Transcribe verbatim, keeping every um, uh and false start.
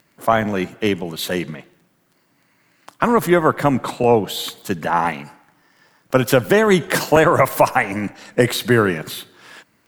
finally able to save me. I don't know if you ever come close to dying, but it's a very clarifying experience.